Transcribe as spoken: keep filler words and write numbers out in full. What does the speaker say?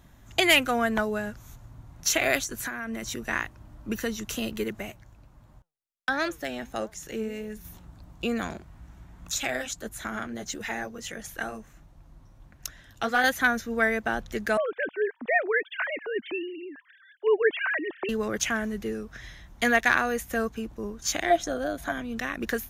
It ain't going nowhere. Cherish the time that you got because you can't get it back. All I'm saying, folks, is, you know, cherish the time that you have with yourself. A lot of times we worry about the goal, what we're trying to do. And like I always tell people, cherish the little time you got, because